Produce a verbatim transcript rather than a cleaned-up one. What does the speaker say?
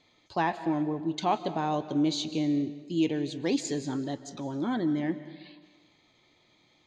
platform where we talked about the Michigan theater's racism that's going on in there.